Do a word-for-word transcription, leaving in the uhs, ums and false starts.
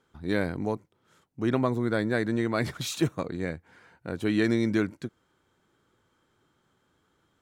예, 뭐, 뭐 이런 방송이 다 있냐 이런 얘기 많이 하시죠. 예, 저희 예능인들 특